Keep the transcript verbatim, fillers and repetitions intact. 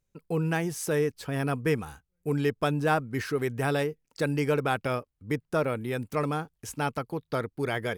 उन्नाइस सय छयानब्बेमा उनले पन्जाब विश्वविद्यालय, चण्डीगढबाट वित्त र नियन्त्रणमा स्नातकोत्तर पुरा गरे।